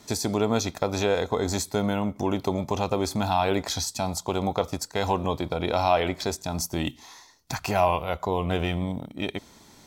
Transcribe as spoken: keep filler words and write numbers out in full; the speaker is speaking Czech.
že si budeme říkat, že jako existujeme jenom kvůli tomu pořád, aby jsme hájili křesťansko-demokratické hodnoty tady a hájili křesťanství, tak já jako nevím.